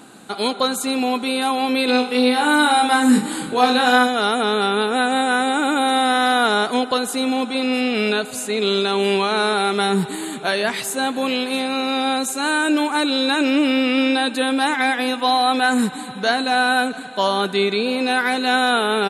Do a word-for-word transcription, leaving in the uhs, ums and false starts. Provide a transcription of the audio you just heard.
أقسم بيوم القيامة ولا أقسم بالنفس اللوامة أيحسب الإنسان أن لن نجمع عظامه بلى قادرين على